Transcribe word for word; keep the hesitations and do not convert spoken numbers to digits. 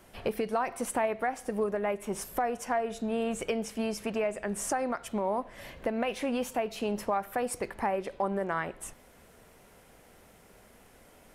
If you'd like to stay abreast of all the latest photos, news, interviews, videos and so much more, then make sure you stay tuned to our Facebook page On The Night.